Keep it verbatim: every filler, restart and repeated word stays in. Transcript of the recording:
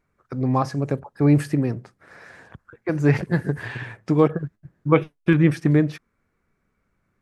No máximo até pode ser um investimento. Quer dizer, tu gostas, gostas de investimentos?